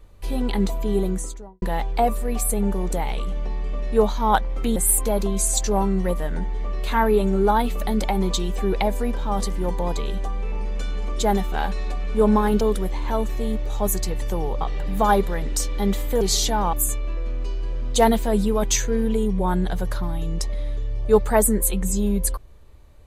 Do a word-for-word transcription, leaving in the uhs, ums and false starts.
And feeling stronger every single day. Your heart beats a steady, strong rhythm, carrying life and energy through every part of your body. Jennifer, your mind filled with healthy, positive thoughts, vibrant and filled with shards. Jennifer, you are truly one of a kind. Your presence exudes